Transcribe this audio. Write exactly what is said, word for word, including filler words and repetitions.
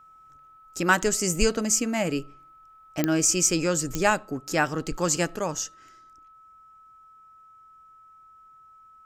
Κοιμάται ως τις δύο το μεσημέρι, ενώ εσύ είσαι γιος διάκου και αγροτικός γιατρός.